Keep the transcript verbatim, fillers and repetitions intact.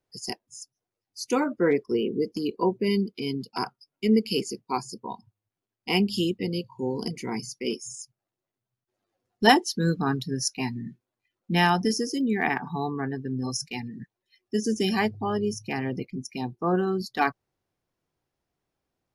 cassettes. Store vertically with the open end up in the case if possible, and keep in a cool and dry space. Let's move on to the scanner. Now, this isn't your at-home run-of-the-mill scanner. This is a high-quality scanner that can scan photos, documents,